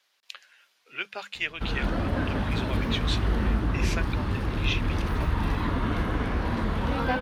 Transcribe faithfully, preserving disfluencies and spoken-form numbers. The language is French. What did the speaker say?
Le parquet requiert un an de prison avec sursis et cinq ans d'inéligibilité.